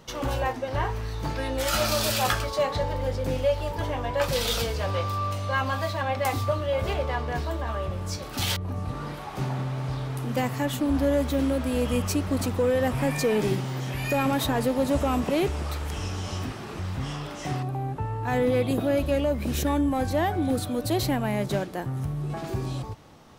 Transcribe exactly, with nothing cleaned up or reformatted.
সময় লাগবে না, দুই মিনিটের মধ্যে সব কিছু একসাথে ভেজে নিলে কিন্তু সেমাইটা তৈরি হয়ে যাবে। তো আমাদের সেমাইটা একদম রেডি, এটা আমরা এখন নামিয়ে নিচ্ছি। দেখার সুন্দরের জন্য দিয়ে দিচ্ছি কুচি করে রাখা চেরি। তো আমার সাজুগুজু কমপ্লিট আর রেডি হয়ে গেল ভীষণ মজার মুচমুচে সেমাইয়ের জর্দা।